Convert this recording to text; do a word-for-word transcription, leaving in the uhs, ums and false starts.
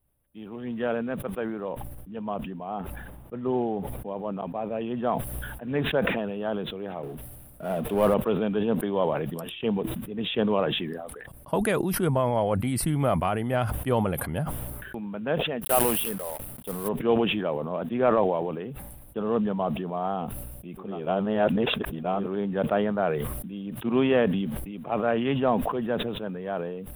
ဒီရိုဟင်ဂျာတွေနဲ့ပတ်သက်ပြီးတော့မြန်မာပြည်မှာဘလို့ဟိုဘောနော်ဘာသာရေးကြောင့်အနှိမ့်ဆက်ခံရရလဲဆိုတဲ့ဟာကိုအဲသူကတော့ presentation ပေးသွားပါတယ်ဒီမှာရှင်းဖို့ဒီနေ့ရှင်းသွားတာရှိတယ်ဟုတ်ကဲ့ဟုတ်ကဲ့ဦးရွှေမောင်ကဒီအစည်းအဝေးမှာဘာတွေများပြောမလဲခင်ဗျာမနေ့ကကြားလို့ရှိရင်တော့ကျွန်တော်တို့ပြောဖို့ရှိတာပေါ့နော်အဓိကတော့ဟိုပါလေကျွန်တော်တို့မြန်မာပြည်မှာဒီခုနကလည်း nation ဒီလားရိုဟင်ဂျာတိုင်းရင်းသားတွေဒီသူတို့ရဲ့ဒီဒီဘာသာရေးကြောင့်ခွဲခြားဆက်ဆံနေရတယ်